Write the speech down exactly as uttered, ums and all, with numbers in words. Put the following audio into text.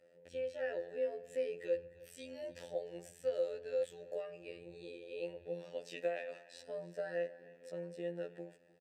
接下来我会用这个金铜色的珠光眼影，我好期待啊！上在中间的部分。